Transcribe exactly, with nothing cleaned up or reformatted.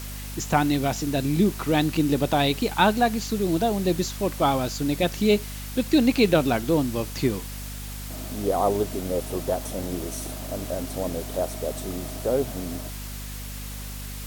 स्थानीय बासिन्दा ल्युक र्यान्किनले बताए कि आगलागी सुरु हुँदा उनले विस्फोटको आवाज सुनेका थिए र त्यो निकै डरलाग्दो अनुभव थियो। Yeah, I lived in there for about ten years until I moved house about two years ago. And